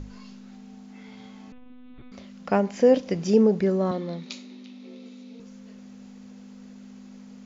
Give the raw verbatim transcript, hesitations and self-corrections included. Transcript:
концерт димы билана